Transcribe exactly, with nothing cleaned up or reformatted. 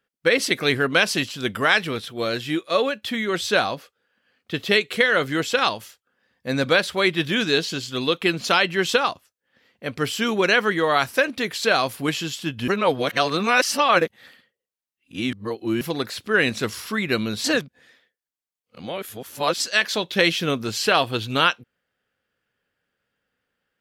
Basically, her message to the graduates was, you owe it to yourself to take care of yourself, and the best way to do this is to look inside yourself and pursue whatever your authentic self wishes to do. Full experience of freedom and sin. The exaltation of the self is not